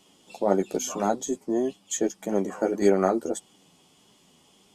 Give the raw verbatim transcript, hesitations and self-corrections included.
quali personaggi ne cerchino di far dire un altro